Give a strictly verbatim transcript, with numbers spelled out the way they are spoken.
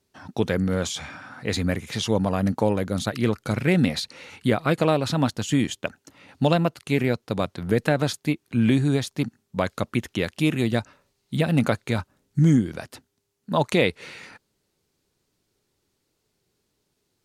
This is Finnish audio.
kuten myös esimerkiksi suomalainen kollegansa Ilkka Remes, ja aika lailla samasta syystä. Molemmat kirjoittavat vetävästi, lyhyesti, vaikka pitkiä kirjoja, ja ennen kaikkea myyvät. Okei.